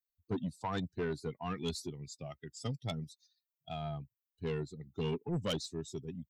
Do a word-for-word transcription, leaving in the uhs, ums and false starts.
but you find pairs that aren't listed on StockX. Sometimes um, pairs are GOAT or vice versa that you